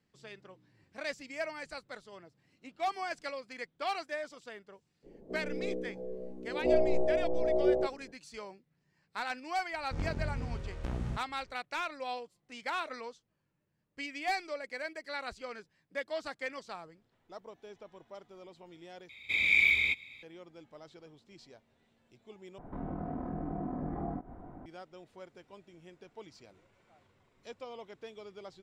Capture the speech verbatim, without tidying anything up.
centros recibieron a esas personas y cómo es que los directores de esos centros permiten que vaya el Ministerio Público de esta jurisdicción a las nueve y a las diez de la noche a maltratarlos, a hostigarlos, pidiéndole que den declaraciones de cosas que no saben. La protesta por parte de los familiares interior del Palacio de Justicia y culminó de un fuerte contingente policial. Es todo lo que tengo desde la ciudad.